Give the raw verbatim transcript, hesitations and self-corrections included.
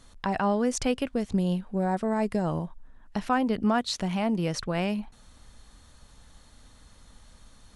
I always take it with me wherever I go. I find it much the handiest way.